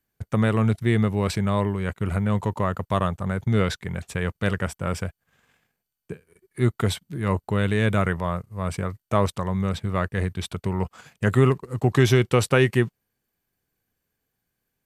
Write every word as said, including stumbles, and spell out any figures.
että meillä on nyt viime vuosina ollut ja kyllähän ne on koko aika parantaneet myöskin, että se ei ole pelkästään se ykkösjoukkue eli Edari, vaan, vaan siellä taustalla on myös hyvää kehitystä tullut. Ja kyllä kun kysyit tuosta iki